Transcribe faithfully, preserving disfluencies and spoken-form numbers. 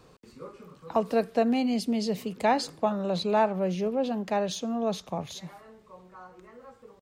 El tractament és més eficaç quan les larves joves encara són a l'escorça.